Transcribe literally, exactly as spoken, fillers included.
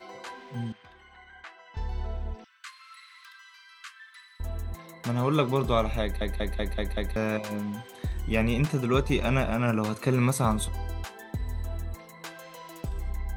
إمم. ما أنا هاقول لك برضه على حاجة حاجة حاجة حاجة حاجة حاجة آمم، يعني أنت دلوقتي أنا أنا لو هاتكلم مثلًا عن ص